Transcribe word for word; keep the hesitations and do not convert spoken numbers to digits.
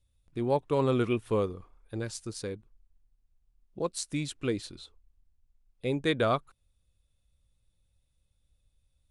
They walked on a little further, and Esther said, "What's these places? Ain't they dark?"